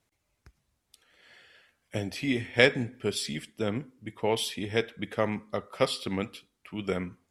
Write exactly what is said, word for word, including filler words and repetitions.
And he hadn't perceived them because he had become accustomed to them.